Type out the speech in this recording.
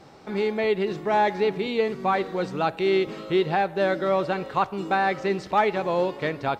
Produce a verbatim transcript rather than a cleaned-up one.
He made his brags, if he in fight was lucky, he'd have their girls and cotton bags in spite of old Kentucky.